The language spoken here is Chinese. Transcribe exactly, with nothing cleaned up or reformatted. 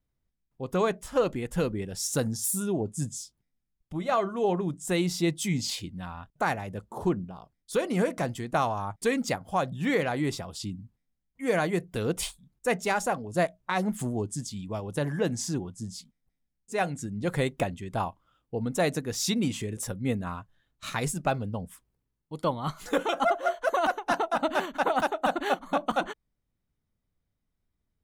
我都会特别特别的审思我自己，不要落入这一些剧情啊带来的困扰。所以你会感觉到啊，最近讲话越来越小心，越来越得体，再加上我在安抚我自己以外，我在认识我自己，这样子你就可以感觉到我们在这个心理学的层面啊，还是班门弄斧。我懂啊。